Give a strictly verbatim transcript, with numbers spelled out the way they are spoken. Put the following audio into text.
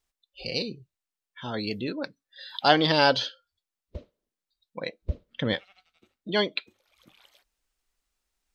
Hey, how are you doing? I only had... Wait, come here. Yoink.